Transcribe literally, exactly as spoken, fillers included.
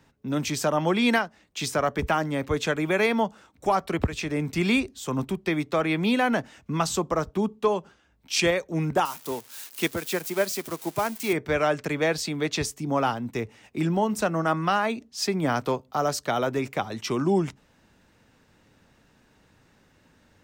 Non ci sarà Molina, ci sarà Petagna e poi ci arriveremo. Quattro i precedenti lì, sono tutte vittorie Milan, ma soprattutto c'è un dato che per certi versi è preoccupante e per altri versi invece stimolante. Il Monza non ha mai segnato alla Scala del calcio. L'ultimo